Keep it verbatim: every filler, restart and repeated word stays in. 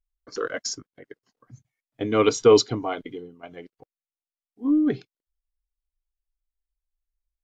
What's our x to the negative fourth? And notice those combine to give me my negative one. Woo-wee.